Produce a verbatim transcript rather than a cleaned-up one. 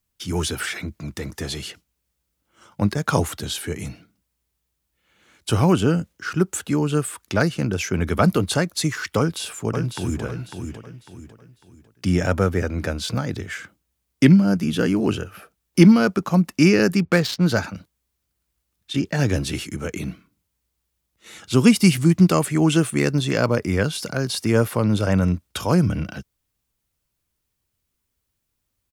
Josef schenken, denkt er sich. Und er kauft es für ihn. Zu Hause schlüpft Josef gleich in das schöne Gewand und zeigt sich stolz vor den Brüdern. Die aber werden ganz neidisch. Immer dieser Josef. Immer bekommt er die besten Sachen. Sie ärgern sich über ihn. So richtig wütend auf Josef werden sie aber erst, als der von seinen Träumen erzählt.